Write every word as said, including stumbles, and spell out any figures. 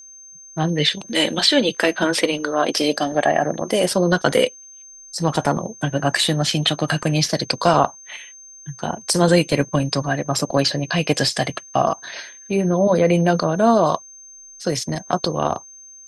なんでしょうね。まあ、週にいっかいカウンセリングがいちじかんぐらいあるので、その中で、その方のなんか学習の進捗を確認したりとか、なんかつまずいてるポイントがあればそこを一緒に解決したりとか、いうのをやりながら、そうですね。あとは、